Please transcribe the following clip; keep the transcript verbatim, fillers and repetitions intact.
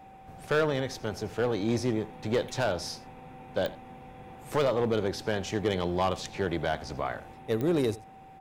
fairly inexpensive, fairly easy to, to get tests that for that little bit of expense, you're getting a lot of security back as a buyer. It really is